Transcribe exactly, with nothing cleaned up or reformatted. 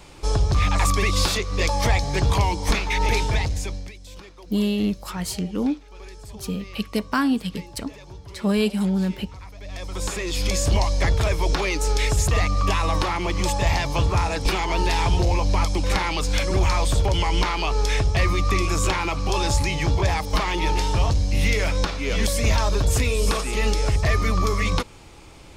이 과실로 이제 백 대 빵이 되겠죠. 저의 경우는 백